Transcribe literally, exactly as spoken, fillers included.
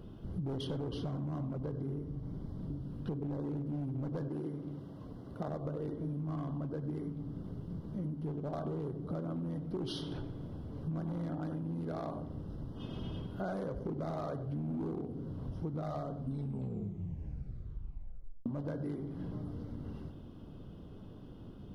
बेसर सामा मददे, क़िबला-ए-गी मददे, काबा-ए-ईमा मददे, इंतज़ारे करम तुस्त मने आईनीरा, ऐ खुदा जियो खुदा दीनो मददे।